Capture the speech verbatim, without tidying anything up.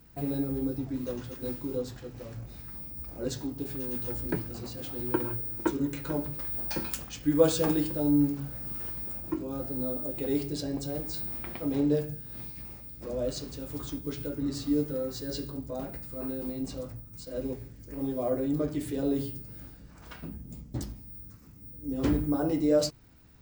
Nachhinein habe ich mir die Bilder angeschaut, nicht gut ausgeschaut. Alles Gute für ihn und hoffentlich, dass er sehr schnell wieder zurückkommt. Spiel wahrscheinlich dann war dann ein, ein gerechtes eins eins am Ende. Blau-Weiß hat sich einfach super stabilisiert, sehr, sehr kompakt. Vorne Mensah, Seidel, Ronny Walder immer gefährlich. Wir haben mit Manni die erste